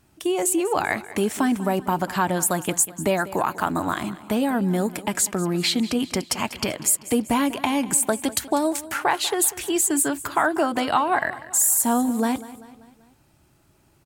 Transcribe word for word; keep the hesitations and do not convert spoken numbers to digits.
as you are. They find ripe avocados like it's their guac on the line. They are milk expiration date detectives. They bag eggs like the twelve precious pieces of cargo they are. So let